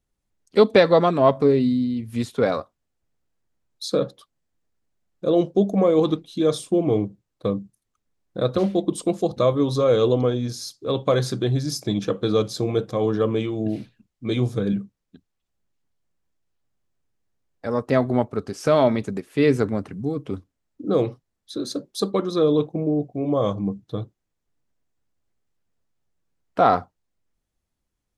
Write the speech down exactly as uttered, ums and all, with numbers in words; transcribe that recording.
Eu pego a manopla e visto ela. Certo. Ela é um pouco maior do que a sua mão, tá? É até um pouco desconfortável usar ela, mas ela parece ser bem resistente, apesar de ser um metal já meio, meio velho. Ela tem alguma proteção, aumenta a defesa, algum atributo? Não, você pode usar ela como, como uma arma, tá? Tá.